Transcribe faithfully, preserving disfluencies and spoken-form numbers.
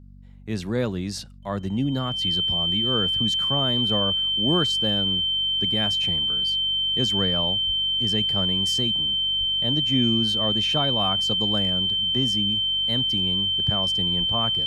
Israelis are the new Nazis upon the earth, whose crimes are worse than the gas chambers. Israel is a cunning Satan, and the Jews are the Shylocks of the land, busy emptying the Palestinian pocket.